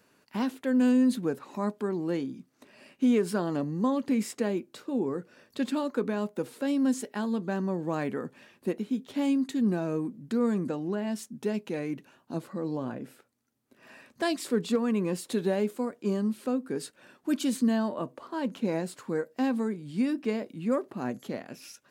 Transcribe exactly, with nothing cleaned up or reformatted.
Afternoons with Harper Lee. He is on a multi-state tour to talk about the famous Alabama writer that he came to know during the last decade of her life. Thanks for joining us today for In Focus, which is now a podcast wherever you get your podcasts.